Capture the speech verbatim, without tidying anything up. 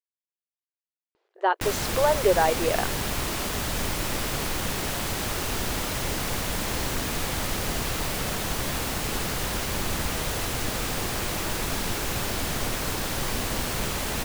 That's a splendid idea.